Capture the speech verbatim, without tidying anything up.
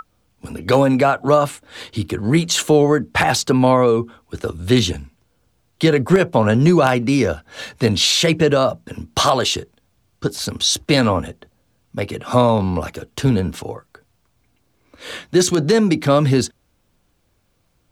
When the going got rough, he could reach forward past tomorrow with a vision. Get a grip on a new idea, then shape it up and polish it. Put some spin on it. Make it hum like a tuning fork. This would then become his